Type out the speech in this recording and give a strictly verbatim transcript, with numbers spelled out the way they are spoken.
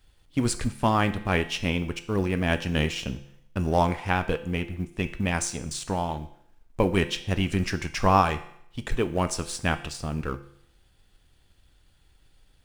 He was confined by a chain which early imagination and long habit made him think massy and strong, but which, had he ventured to try, he could at once have snapped asunder.